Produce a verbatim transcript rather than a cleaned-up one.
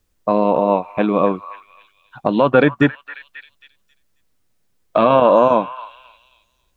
اه اه حلو قوي. الله، ده ريد ديد. اه اه